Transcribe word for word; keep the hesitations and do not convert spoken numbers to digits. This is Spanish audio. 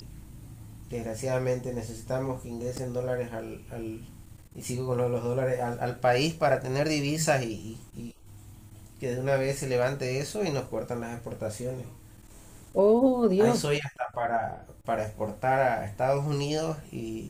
Desgraciadamente necesitamos que ingresen dólares al, al y sigo con los dólares al, al país para tener divisas y, y que de una vez se levante eso y nos cortan las exportaciones. Oh, Hay Dios. soya hasta para, para exportar a Estados Unidos y,